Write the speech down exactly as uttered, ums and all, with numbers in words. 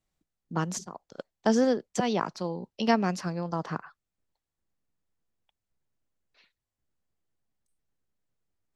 蛮少的，但是在亚洲应该蛮常用到它。